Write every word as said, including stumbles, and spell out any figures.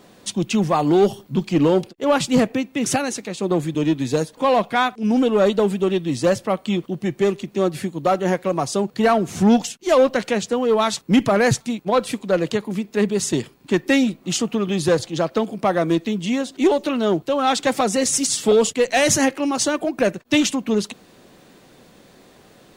discutir o valor do quilômetro. Eu acho, de repente, pensar nessa questão da ouvidoria do Exército, colocar um número aí da ouvidoria do Exército para que o pipeiro que tem uma dificuldade, uma reclamação, criar um fluxo. E a outra questão, eu acho, me parece que a maior dificuldade aqui é com vinte e três B C. Porque tem estrutura do Exército que já estão com pagamento em dias e outra não. Então eu acho que é fazer esse esforço, porque essa reclamação é concreta. Tem estruturas que